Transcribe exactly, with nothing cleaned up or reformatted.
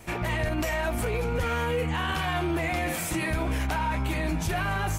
And every night I miss you. I can just